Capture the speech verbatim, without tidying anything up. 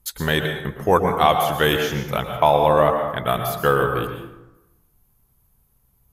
made important observations on cholera and on scurvy.